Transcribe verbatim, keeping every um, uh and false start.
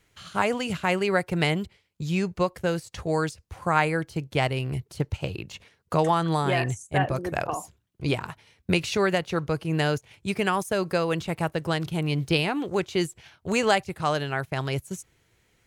highly, highly recommend you book those tours prior to getting to Paige. Go online yes, and book those. Call. Yeah. Make sure that you're booking those. You can also go and check out the Glen Canyon Dam, which is, we like to call it in our family, it's this